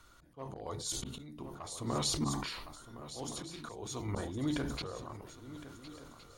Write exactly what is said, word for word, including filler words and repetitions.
Avoid speaking to customers much, mostly because of my limited German.